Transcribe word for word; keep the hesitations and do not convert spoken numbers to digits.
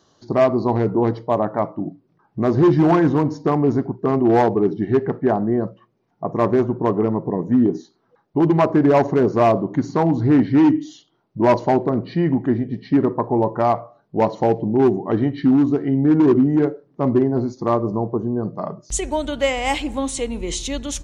estradas ao redor de Paracatu. Nas regiões onde estamos executando obras de recapeamento, através do programa Provias, todo o material fresado, que são os rejeitos do asfalto antigo que a gente tira para colocar o asfalto novo, a gente usa em melhoria também nas estradas não pavimentadas. Segundo o D R, vão ser investidos